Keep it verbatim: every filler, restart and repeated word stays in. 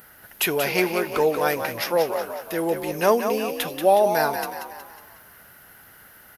To a Hayward Gold Line controller, there will be no need to wall mount it.